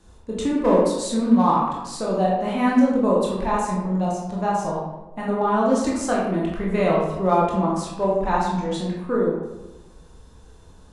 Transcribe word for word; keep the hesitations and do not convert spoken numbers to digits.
The two boats soon locked, so that the hands of the boats were passing from vessel to vessel, and the wildest excitement prevailed throughout amongst both passengers and crew.